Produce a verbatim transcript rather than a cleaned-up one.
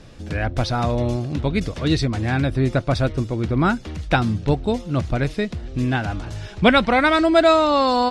Te has pasado un poquito. Oye, si mañana necesitas pasarte un poquito más, tampoco nos parece nada mal. Bueno, programa número